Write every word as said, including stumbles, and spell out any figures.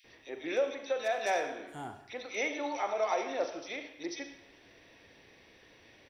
विलंबित न्याय न्याय नुहे किंतु ये जो आमर आईन आसूची निश्चित